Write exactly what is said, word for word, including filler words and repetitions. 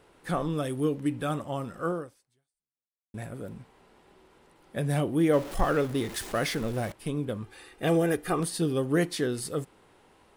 Come, thy will be done on earth in heaven. And that we are part of the expression of that kingdom. And when it comes to the riches of